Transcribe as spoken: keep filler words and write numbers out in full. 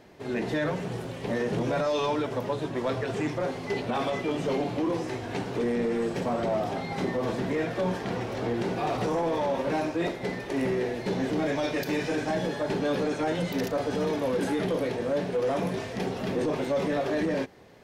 El lechero, eh, un arado doble propósito igual que el Cipra, nada más que un cebú puro eh, para su conocimiento. El toro grande eh, es un animal que tiene tres años, está cumpliendo tres años y está pesando novecientos veintinueve kilogramos. Eso empezó aquí en la feria.